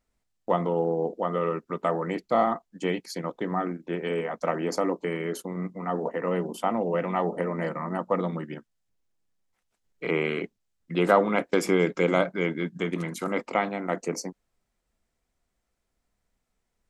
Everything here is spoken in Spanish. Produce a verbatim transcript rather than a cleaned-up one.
cuando, cuando el protagonista, Jake, si no estoy mal, eh, atraviesa lo que es un, un agujero de gusano o era un agujero negro, no me acuerdo muy bien. Eh, llega a una especie de tela de, de- de dimensión extraña en la que él se